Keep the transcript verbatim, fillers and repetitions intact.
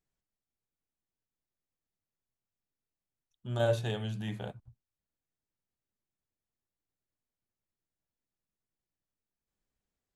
ماشي، هي مش دي فعلا.